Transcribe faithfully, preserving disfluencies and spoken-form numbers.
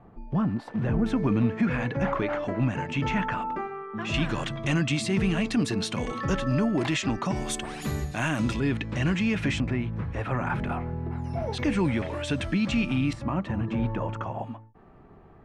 Once, there was a woman who had a quick home energy checkup. She got energy-saving items installed at no additional cost and lived energy efficiently ever after. Schedule yours at b g e smart energy dot com.